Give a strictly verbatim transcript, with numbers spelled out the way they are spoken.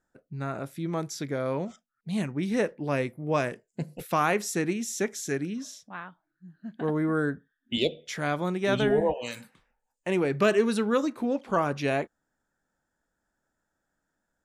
not a few months ago. Man, we hit like what, five cities, six cities? Wow. Where we were yep. traveling together. Whirlwind. Anyway, but it was a really cool project.